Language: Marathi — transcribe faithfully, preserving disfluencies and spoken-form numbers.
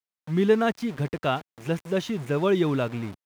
मिलनाची घटका जसजशी जवळ येऊ लागली.